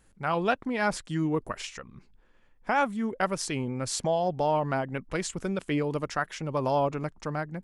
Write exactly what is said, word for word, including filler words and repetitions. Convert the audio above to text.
Now let me ask you a question. Have you ever seen a small bar magnet placed within the field of attraction of a large electromagnet?